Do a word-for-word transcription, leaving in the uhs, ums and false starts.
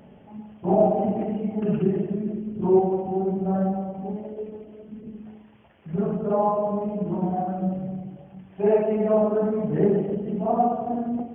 Setting up the